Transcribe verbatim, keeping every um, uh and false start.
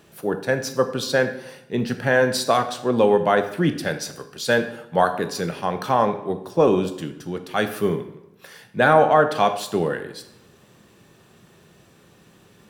four tenths of a percent. In Japan, stocks were lower by three tenths of a percent. Markets in Hong Kong were closed due to a typhoon. Now our top stories.